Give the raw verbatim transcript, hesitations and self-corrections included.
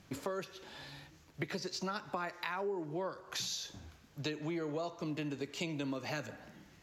First, because it's not by our works that we are welcomed into the kingdom of heaven.